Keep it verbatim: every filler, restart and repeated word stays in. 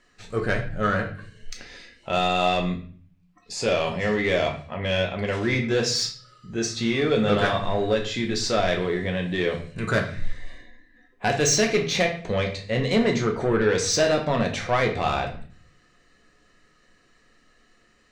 Okay. All right. Um, so here we go. I'm gonna I'm gonna read this this to you, and then okay. I'll, I'll let you decide what you're gonna do. Okay. At the second checkpoint, an image recorder is set up on a tripod.